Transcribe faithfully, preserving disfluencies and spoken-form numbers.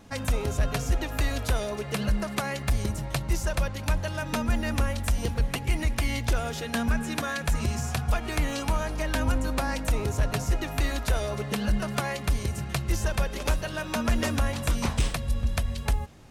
I can see the future with the lot of fine kids. This about the Magalama when they mighty, but begin the key Josh and a mathematics. What do you want, girl? I want to buy things. I can see the future with the lot of fine kids. This about the Magalama when they mighty.